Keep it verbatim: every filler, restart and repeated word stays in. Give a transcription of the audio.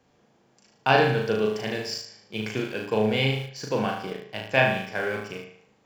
Other notable tenants include a gourmet supermarket and family karaoke